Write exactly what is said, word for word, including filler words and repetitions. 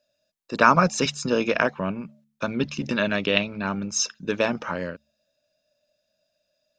Der damals sechzehnjährige Agron war Mitglied in einer Gang namens „The Vampires“.